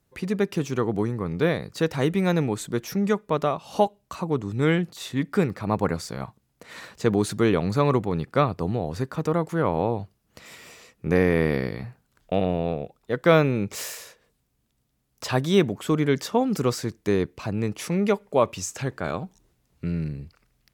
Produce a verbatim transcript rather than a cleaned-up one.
피드백해주려고 모인 건데 제 다이빙하는 모습에 충격받아 헉 하고 눈을 질끈 감아버렸어요. 제 모습을 영상으로 보니까 너무 어색하더라고요. 네, 어, 약간 자기의 목소리를 처음 들었을 때 받는 충격과 비슷할까요? 음,